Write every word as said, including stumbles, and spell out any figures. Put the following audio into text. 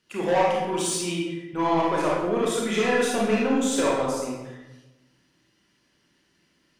que o rock por si não é uma coisa pura, os subgêneros também não são, assim.